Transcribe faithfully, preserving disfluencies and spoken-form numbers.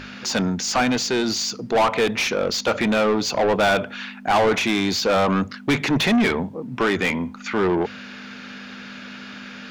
and sinuses, blockage, uh, stuffy nose, all of that, allergies. Um, we continue breathing through